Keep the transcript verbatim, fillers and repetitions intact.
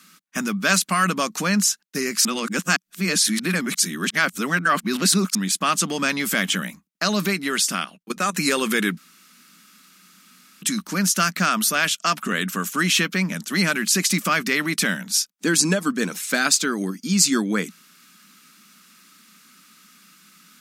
And the best part about Quince, they excel at that responsible manufacturing. Elevate your style without the elevated. To quince.com slash upgrade for free shipping and three sixty-five day returns. There's never been a faster or easier way.